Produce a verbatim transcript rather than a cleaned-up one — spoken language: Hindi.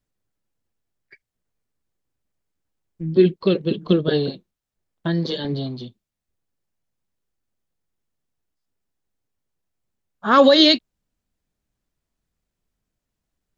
बिल्कुल बिल्कुल भाई। हाँ जी हाँ जी हाँ जी। हाँ वही है।